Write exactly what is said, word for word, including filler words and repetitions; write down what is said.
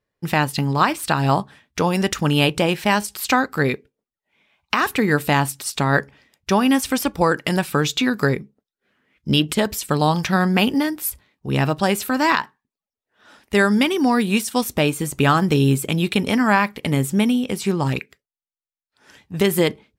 fasting lifestyle, join the twenty-eight day Fast Start group. After your Fast Start, join us for support in the first year group. Need tips for long-term maintenance? We have a place for that. There are many more useful spaces beyond these, and you can interact in as many as you like. Visit